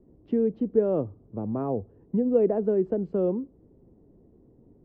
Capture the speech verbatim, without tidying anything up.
Trừ Trippier và Mount, những người đã rời sân sớm,